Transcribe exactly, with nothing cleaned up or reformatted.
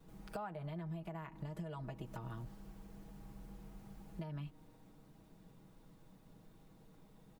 ก็เดี๋ยวแนะนำให้ก็ได้แล้วเธอลองไปติดต่อเอาได้ไหม